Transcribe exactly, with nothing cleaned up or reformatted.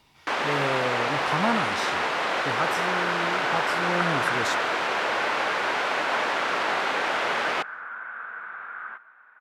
えー、まあ、噛まないし、で発発音もすごいしっ